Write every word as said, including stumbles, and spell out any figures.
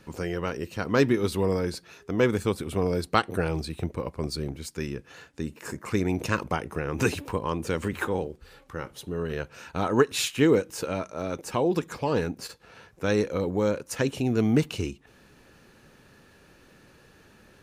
I'm thinking about your cat. Maybe it was one of those. Maybe they thought it was one of those backgrounds you can put up on Zoom, just the the cleaning cat background that you put onto every call. Perhaps Maria. Uh, Rich Stewart uh, uh, told a client they uh, were taking the mickey.